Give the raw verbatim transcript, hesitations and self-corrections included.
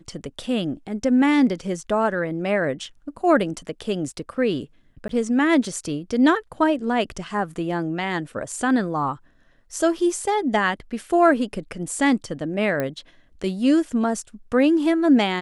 to the king and demanded his daughter in marriage, according to the king's decree. But his majesty did not quite like to have the young man for a son-in-law, so he said that, before he could consent to the marriage, the youth must bring him a man